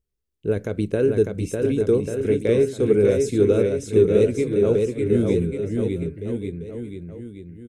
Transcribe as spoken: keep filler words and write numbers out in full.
La capital del distrito recae sobre la ciudad de Bergen auf Rügen.